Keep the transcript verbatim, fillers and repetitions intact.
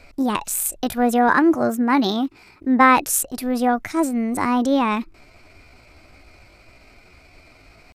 Yes, it was your uncle's money, but it was your cousin's idea.